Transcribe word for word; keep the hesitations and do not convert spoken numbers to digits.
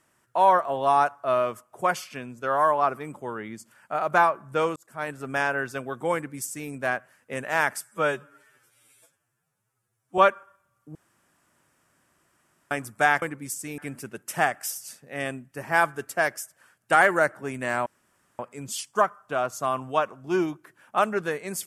are a lot of questions, there are a lot of inquiries uh, about those kinds of matters, and we're going to be seeing that in Acts. But what back going to be seeing into the text, and to have the text directly now instruct us on what Luke, under the inspiration